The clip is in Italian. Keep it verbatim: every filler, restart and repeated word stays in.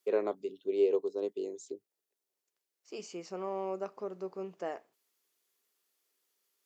Era un avventuriero, cosa ne pensi? Sì, sì, sono d'accordo con te.